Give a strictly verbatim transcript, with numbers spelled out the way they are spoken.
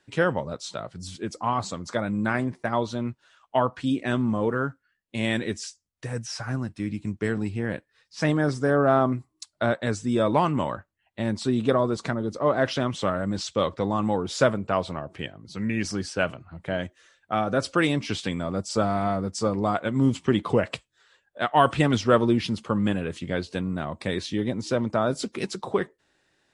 care of all that stuff. It's it's awesome. It's got a nine thousand R P M motor, and it's dead silent, dude. You can barely hear it. Same as their um uh, as the uh, lawnmower. And so you get all this kind of goods. Oh, actually, I'm sorry, I misspoke. The lawnmower is seven thousand R P M. It's a measly seven. Okay, uh, that's pretty interesting though. That's uh that's a lot. It moves pretty quick. Uh, R P M is revolutions per minute. If you guys didn't know. Okay, so you're getting seven thousand. It's a it's a quick